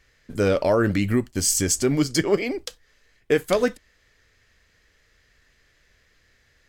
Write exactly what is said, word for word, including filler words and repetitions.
the R and B group The System was doing. It felt like